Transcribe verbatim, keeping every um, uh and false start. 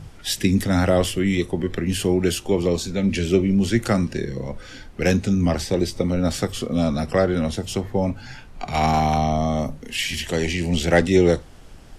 Sting nahrál svoji jakoby první solovou desku a vzal si tam jazzový muzikanty. Jo. Brenton Marsalis tam měl na, saxo, na, na klávir, na saxofon a všichni říkali, ježíš, on zradil, jak